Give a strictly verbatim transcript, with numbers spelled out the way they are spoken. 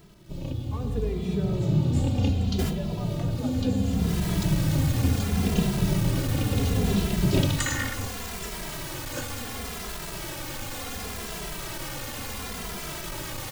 On today's show,